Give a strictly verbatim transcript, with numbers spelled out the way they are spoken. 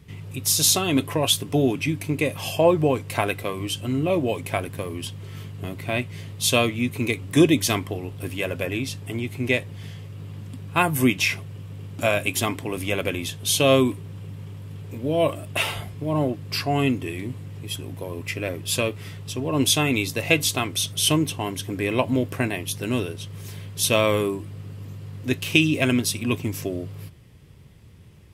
It's the same across the board. You can get high white calicos and low white calicos. Okay, so you can get good example of yellow bellies and you can get average uh, example of yellow bellies. So what what I'll try and do, this little guy will chill out. So so what I'm saying is the head stamps sometimes can be a lot more pronounced than others. So the key elements that you're looking for